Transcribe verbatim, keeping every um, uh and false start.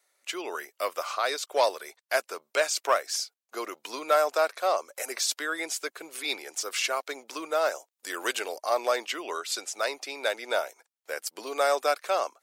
Jewelry of the highest quality at the best price. Go to Blue Nile dot com and experience the convenience of shopping Blue Nile, the original online jeweler since nineteen ninety-nine. That's Blue Nile dot com.